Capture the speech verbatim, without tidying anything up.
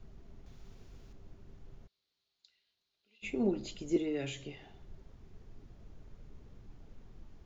включи мультики деревяшки.